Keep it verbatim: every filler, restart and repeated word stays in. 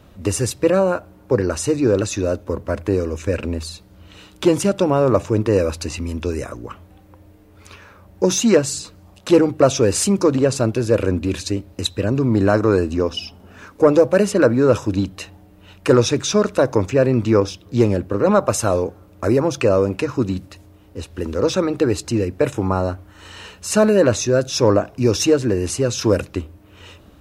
Desesperada por el asedio de la ciudad por parte de Holofernes, quien se ha tomado la fuente de abastecimiento de agua. Osías quiere un plazo de cinco días antes de rendirse, esperando un milagro de Dios, cuando aparece la viuda Judith, que los exhorta a confiar en Dios, y en el programa pasado habíamos quedado en que Judith, esplendorosamente vestida y perfumada, sale de la ciudad sola y Osías le desea suerte,